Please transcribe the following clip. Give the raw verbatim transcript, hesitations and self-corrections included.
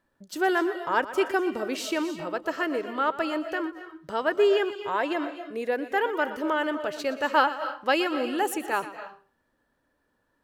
उज्ज्वलम् आर्थिकं भविष्यं भवतः निर्मापयन्तं भवदीयम् आयं निरन्तरं वर्धमानं पश्यन्तः वयम् उल्लसिताः।